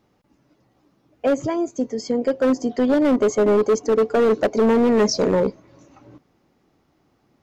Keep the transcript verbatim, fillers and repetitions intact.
Es la institución que constituye el antecedente histórico del patrimonio nacional.